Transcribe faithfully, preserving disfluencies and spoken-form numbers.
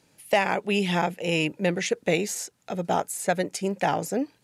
that we have a membership base of about seventeen thousand.